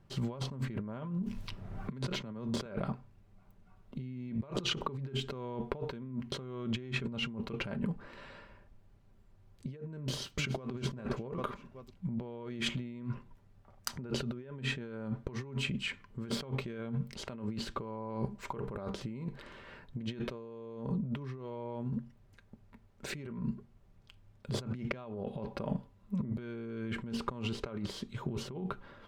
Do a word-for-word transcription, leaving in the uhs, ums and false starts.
własną firmę, my zaczynamy od zera. I bardzo szybko widać to po tym, co dzieje się w naszym otoczeniu. Jednym z przykładów jest network, bo jeśli decydujemy się porzucić wysokie stanowisko w korporacji, gdzie to dużo firm zabiegało o to, byśmy skorzystali z ich usług,